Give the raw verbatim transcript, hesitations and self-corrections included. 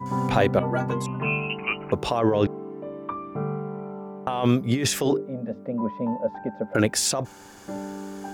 paper, rapid, pyrrole, um, useful in distinguishing a schizophrenic sub.